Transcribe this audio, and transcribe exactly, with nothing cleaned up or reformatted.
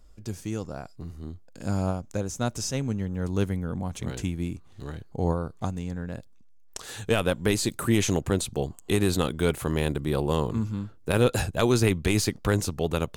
to feel that. Mm-hmm. Uh, that it's not the same when you're in your living room watching right. T V right. or on the internet. Yeah, that basic creational principle, it is not good for man to be alone. Mm-hmm. That uh, that was a basic principle that applied